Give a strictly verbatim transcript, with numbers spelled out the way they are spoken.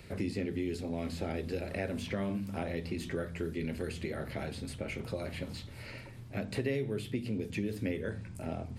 These interviews alongside uh, Adam Strom, I I T's Director of University Archives and Special Collections. Uh, today we're speaking with Judith Mader, uh,